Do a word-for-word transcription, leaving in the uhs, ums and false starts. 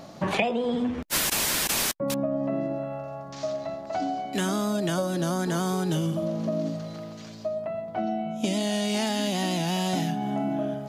Ready? No, no, no, no, no. Yeah, yeah, yeah, yeah, yeah.